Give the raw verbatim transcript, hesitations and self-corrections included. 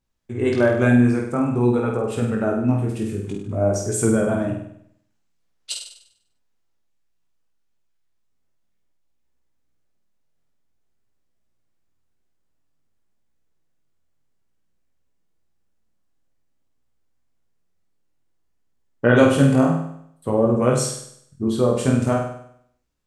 एक life line दे सकता हूँ, दो गलत ऑप्शन मिटा दूंगा, फिफ्टी फिफ्टी, बस इससे ज्यादा नहीं। पहला ऑप्शन था सौ वर्ष, दूसरा ऑप्शन था